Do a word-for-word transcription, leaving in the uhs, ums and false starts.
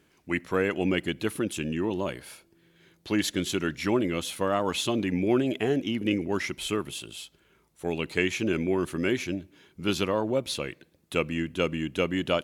We pray it will make a difference in your life. Please consider joining us for our Sunday morning and evening worship services. For location and more information, visit our website, w w w dot